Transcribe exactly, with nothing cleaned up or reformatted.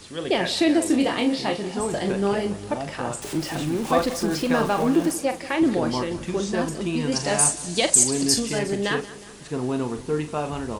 Ja, schön, dass du wieder eingeschaltet hast zu einem neuen Podcast-Interview. Heute zum Thema, warum du bisher keine Meucheln gefunden hast und wie sich das jetzt bzw. nach